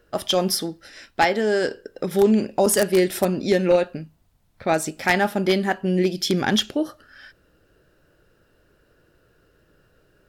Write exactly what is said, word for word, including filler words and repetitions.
auf Jon zu. Beide wurden auserwählt von ihren Leuten, quasi. Keiner von denen hat einen legitimen Anspruch.